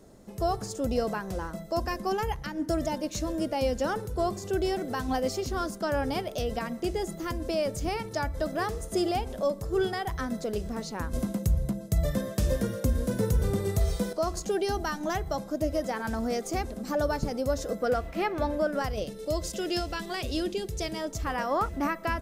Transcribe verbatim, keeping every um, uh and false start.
Coke studio Bangla কোকা-কোলার আন্তর্জাতিক সঙ্গীতায়োজন Coke স্টুডিওর বাংলাদেশি সংস্করণের এই গানটিতে স্থান পেয়েছে চট্টগ্রাম, সিলেট ও খুলনার আঞ্চলিক ভাষা। কোক স্টুডিও বাংলার পক্ষ থেকে জানানো হয়েছে, ভালোবাসা দিবস উপলক্ষে মঙ্গলবারে Coke studio Bangla YouTube channel ছাড়াও ঢাকা